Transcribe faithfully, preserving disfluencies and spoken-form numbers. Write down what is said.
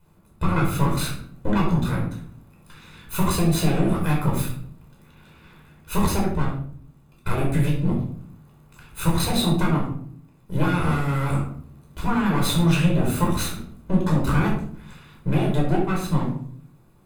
par la force ou la contrainte. Forcer une serrure, un coffre. Forcer le pas, aller plus vite, non. Forcer son talent. Il y a euh, point la songerie de force ou de contrainte, mais de dépassement.